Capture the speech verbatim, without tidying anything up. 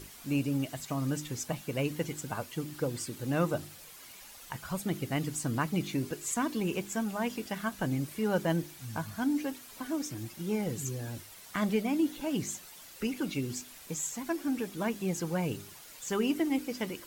leading astronomers to speculate that it's about to go supernova. A cosmic event of some magnitude, but sadly it's unlikely to happen in fewer than one hundred thousand years. Yeah. And in any case, Betelgeuse is seven hundred light-years away, so even if it had